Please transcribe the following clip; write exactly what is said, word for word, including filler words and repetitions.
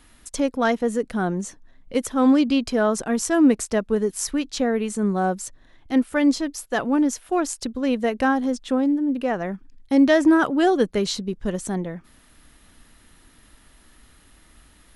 Take life as it comes. Its homely details are so mixed up with its sweet charities and loves and friendships that one is forced to believe that God has joined them together and does not will that they should be put asunder.